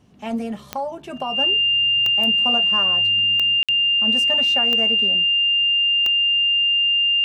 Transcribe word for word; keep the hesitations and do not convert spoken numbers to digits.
and then hold your bobbin and pull it hard. I'm just going to show you that again.